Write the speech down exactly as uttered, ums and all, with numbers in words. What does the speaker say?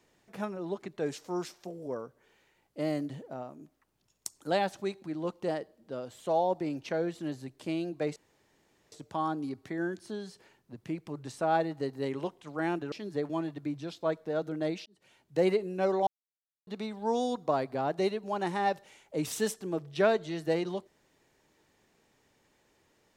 kind of look at those first four. And um, last week we looked at uh, Saul being chosen as the king based upon the appearances. The people decided that they looked around at nations. They wanted to be just like the other nations. They didn't no longer to be ruled by God. They didn't want to have a system of judges. They looked